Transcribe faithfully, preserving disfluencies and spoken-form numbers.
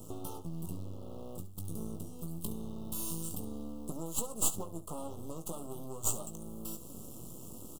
The result is what we call a multi-ring rosette.